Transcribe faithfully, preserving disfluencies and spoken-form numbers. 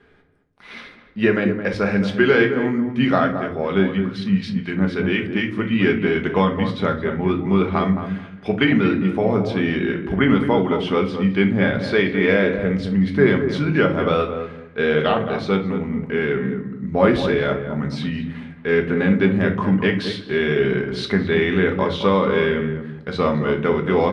Jamen, altså han spiller ikke nogen direkte rolle lige præcis i den her sag. Det er ikke, det er ikke fordi, at uh, der går en mistanke mod, mod ham. Problemet i forhold til uh, problemet for Olaf Scholz i den her sag, det er, at hans ministerium tidligere har været uh, ramt af sådan nogle uh, møgsager, må man sige. Uh, blandt andet den her Cum-Ex-skandale, uh, og så uh, altså, der var, det var